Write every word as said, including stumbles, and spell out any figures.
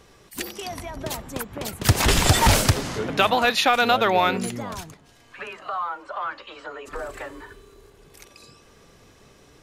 Here's your birthday present. A double headshot, another one. These bonds aren't easily broken.